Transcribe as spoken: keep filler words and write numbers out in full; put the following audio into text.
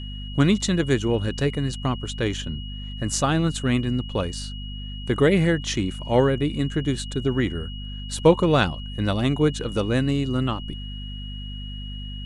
When each individual had taken his proper station, and silence reigned in the place, the gray-haired chief, already introduced to the reader, spoke aloud in the language of the Lenni Lenape.